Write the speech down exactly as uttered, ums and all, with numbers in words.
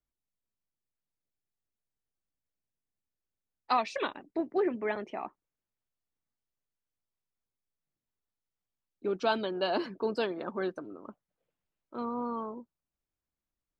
哦，是吗？不，为什么不让挑？有专门的工作人员或者怎么的吗？哦。